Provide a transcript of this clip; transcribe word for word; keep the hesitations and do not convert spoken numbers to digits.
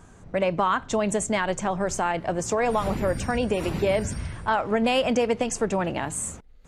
Renee Bach joins us now to tell her side of the story, along with her attorney, David Gibbs. Uh, Renee and David, thanks for joining us.